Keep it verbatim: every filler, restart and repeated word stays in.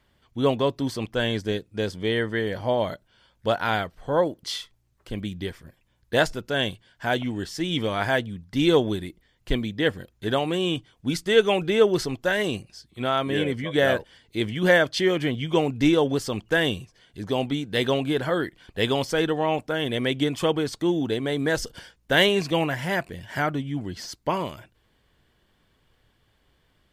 We're going to go through some things that that's very, very hard, but our approach can be different. That's the thing. How you receive it or how you deal with it can be different. It don't mean we still going to deal with some things. You know what I mean? Yeah, if you got, out. if you have children, you going to deal with some things. It's going to be, they going to get hurt. They going to say the wrong thing. They may get in trouble at school. They may mess up. Things going to happen. How do you respond?